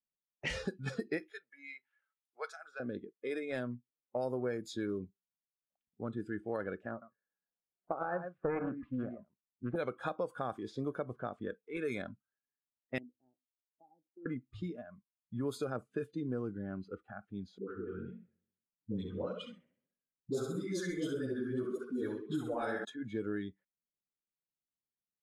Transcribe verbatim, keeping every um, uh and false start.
it could be, what time does that make it? eight a.m. all the way to one, two, three, four. I got to count. five thirty p.m. You could have a cup of coffee, a single cup of coffee at eight a.m. And at five thirty p.m., you will still have fifty milligrams of caffeine circulating in your bloodstream. So these are usually the individuals that feel too wired, too jittery.